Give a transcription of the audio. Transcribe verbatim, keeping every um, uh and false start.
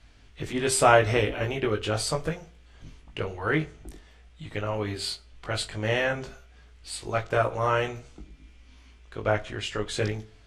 If you decide, hey, I need to adjust something, don't worry. You can always press Command, select that line, go back to your stroke setting,